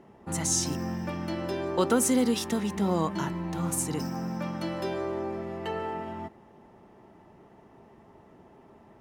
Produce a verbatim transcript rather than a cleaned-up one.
雑誌訪れる人々を圧倒する。